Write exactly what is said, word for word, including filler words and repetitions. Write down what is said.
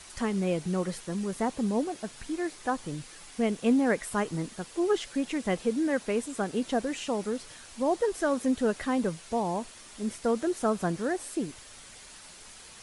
time they had noticed them was at the moment of Peter's ducking, when, in their excitement, the foolish creatures had hidden their faces on each other's shoulders, rolled themselves into a kind of ball, and stowed themselves under a seat.